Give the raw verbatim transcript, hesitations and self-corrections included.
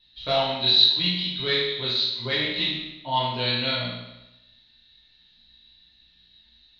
found the squeaky grate was grating on their nerve.